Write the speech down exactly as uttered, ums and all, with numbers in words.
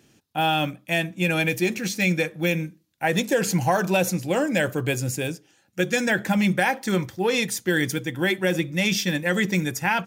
Um, and, you know, and it's interesting that when I think there's some hard lessons learned there for businesses, but then they're coming back to employee experience with the Great Resignation and everything that's happened.